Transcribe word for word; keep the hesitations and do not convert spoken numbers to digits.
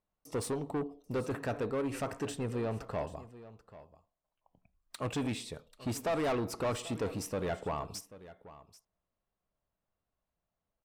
w stosunku do tych kategorii faktycznie wyjątkowa. Oczywiście, historia ludzkości to historia kłamstw.